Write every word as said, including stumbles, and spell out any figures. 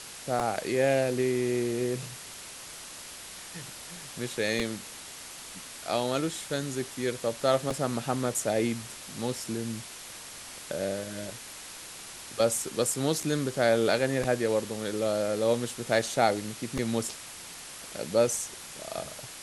فيا ليل. مش يعني او ملوش فانز كتير. طب تعرف مثلا محمد سعيد؟ مسلم. آه بس بس مسلم بتاع الاغاني الهاديه برضه، اللي اللي هو مش بتاع الشعبي، ان في اتنين مسلم بس.